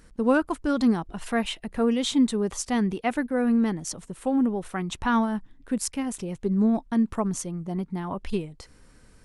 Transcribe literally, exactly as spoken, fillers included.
The work of building up afresh a coalition to withstand the ever-growing menace of the formidable French power could scarcely have been more unpromising than it now appeared.